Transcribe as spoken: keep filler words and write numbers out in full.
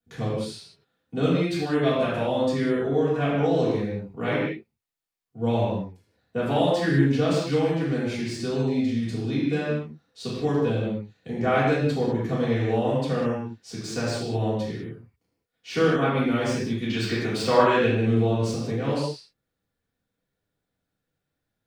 Cubs. No need to worry about that volunteer or that role again, right? Wrong. That volunteer who just joined your ministry still needs you to lead them, support them, and guide them toward becoming a long-term, successful volunteer. Sure, it might be nice if you could just get them started and then move on to something else.